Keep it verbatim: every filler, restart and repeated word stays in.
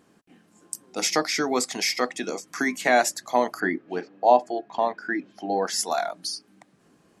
The structure was constructed of precast concrete with waffle concrete floor slabs.